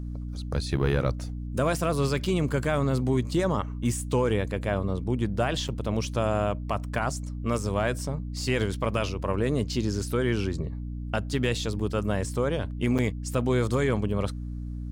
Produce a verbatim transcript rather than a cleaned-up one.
Спасибо, я рад. Давай сразу закинем, какая у нас будет тема, история какая у нас будет дальше, потому что подкаст называется «Сервис продажи и управления через истории жизни». От тебя сейчас будет одна история, и мы с тобой вдвоем будем рассказывать.